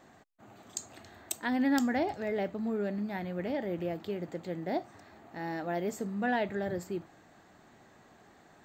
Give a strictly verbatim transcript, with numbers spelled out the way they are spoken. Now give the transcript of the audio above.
അങ്ങനെ നമ്മുടെ വെള്ളയപ്പം മുഴുവനും ഞാനിവിടെ റെഡിയാക്കി എടുത്തിട്ടുണ്ട്. വളരെ സിമ്പിളായിട്ടുള്ള റെസിപ്പി